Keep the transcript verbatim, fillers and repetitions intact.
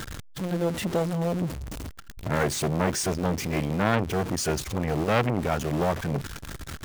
I'm gonna go two thousand eleven. All right, so Mike says nineteen eighty-nine. Dorothy says twenty eleven. You guys are locked in the